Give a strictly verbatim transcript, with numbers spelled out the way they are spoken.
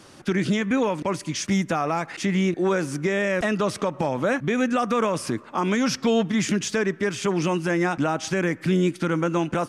których nie było w polskich szpitalach, czyli U S G endoskopowe, były dla dorosłych. A my już kupiliśmy cztery pierwsze urządzenia dla czterech klinik, które będą pracować